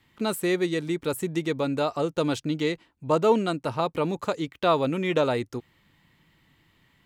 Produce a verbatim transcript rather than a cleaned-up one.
ನ ಸೇವೆಯಲ್ಲಿ ಪ್ರಸಿದ್ಧಿಗೆ ಬಂದ ಅಲ್ತಮಷ್ನಿಗೆ ಬದೌನ್ನಂತಹ ಪ್ರಮುಖ ಇಕ್ಟಾವನ್ನು ನೀಡಲಾಯಿತು.